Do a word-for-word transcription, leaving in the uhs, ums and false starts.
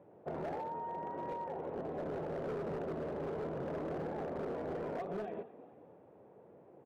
Up next,